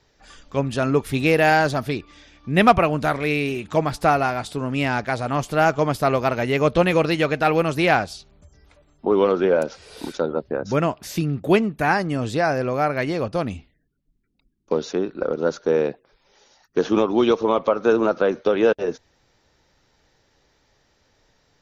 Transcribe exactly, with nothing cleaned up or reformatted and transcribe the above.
com Jean-Luc Figueres, en fi. Anem a preguntar-li com està la gastronomia a casa nostra, com està el hogar gallego. Toni Gordillo, ¿qué tal? Buenos días. Muy buenos días, muchas gracias. Bueno, cincuenta años ya del hogar gallego, Toni. Pues sí, la verdad es que, que es un orgullo formar parte de una trayectoria de...